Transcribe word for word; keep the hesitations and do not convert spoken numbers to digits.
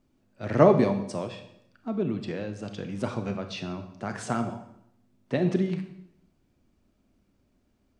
robią coś, aby ludzie zaczęli zachowywać się tak samo. Ten trik